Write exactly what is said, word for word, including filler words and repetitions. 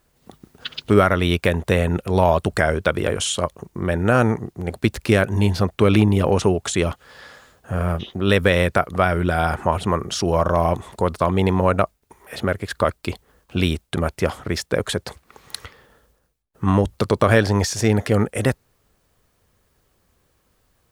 pyöräliikenteen laatukäytäviä, jossa mennään niin kuin pitkiä niin sanottuja linjaosuuksia, leveätä väylää, mahdollisimman suoraa. Koitetaan minimoida esimerkiksi kaikki liittymät ja risteykset. Mutta tota Helsingissä siinäkin on edetty